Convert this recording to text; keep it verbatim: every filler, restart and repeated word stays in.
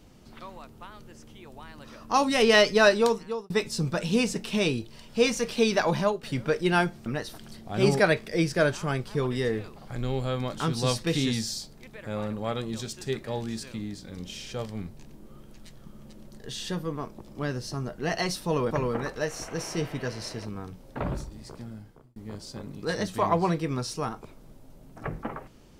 Oh, I found this key a while ago. Oh yeah, yeah, yeah. You're you're the victim, but here's a key. Here's a key that will help you. But you know, let's. He's gonna he's gonna try and kill you. I know how much I'm you love suspicious. keys, Helen. Why don't you just take all these keys and shove them? Shove them up where the sun. Let, let's follow him. Follow him. Let, let's let's see if he does a scissor man. He's, he's gonna. He's gonna send you. Let's. I want to give him a slap.